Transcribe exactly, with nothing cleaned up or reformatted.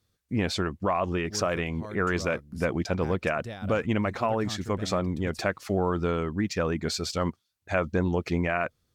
you know, sort of broadly exciting areas that, that we tend to look at. But, you know, my colleagues who focus on, you know, tech for the retail ecosystem have been looking at